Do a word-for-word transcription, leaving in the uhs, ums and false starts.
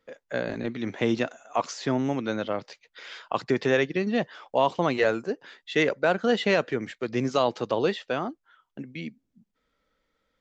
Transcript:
e, ne bileyim heyecan aksiyonlu mu denir artık, aktivitelere girince o aklıma geldi. Şey bir arkadaş şey yapıyormuş, böyle denizaltı dalış falan. Hani bir